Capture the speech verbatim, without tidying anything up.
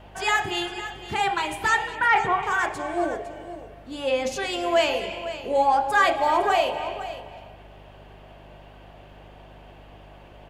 家庭可以买三代同堂的植物，也是因为我在国会